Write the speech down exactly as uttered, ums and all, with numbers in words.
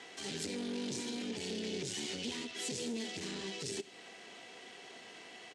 Piazza di mercato.